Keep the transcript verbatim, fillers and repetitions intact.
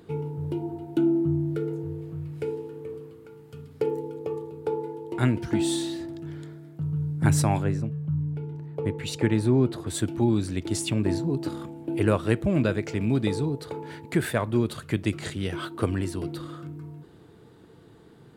Un de plus, un sans raison. Mais puisque les autres se posent les questions des autres et leur répondent avec les mots des autres, que faire d'autre que d'écrire comme les autres ?